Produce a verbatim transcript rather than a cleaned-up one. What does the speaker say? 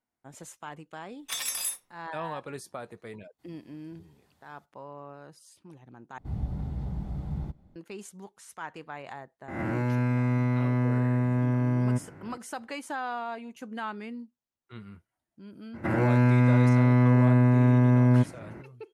Ah, sa Spotify. Ah, Oo nga pala, Spotify na. Mm. Tapos, wala naman tayo. Facebook, Spotify, at uh, mag- mag-sub kayo sa YouTube namin. Mm-mm. Mm-mm. one K tayo sa one K, you know, sa ano.